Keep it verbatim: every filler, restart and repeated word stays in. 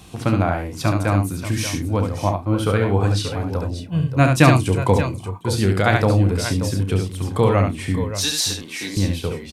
部分来像这样子去询问的话，他们说：“哎、欸，我很喜欢动物。嗯”那这样子就够了，就是有一个爱动物的心，是不是就足够让你去支持你去念兽医？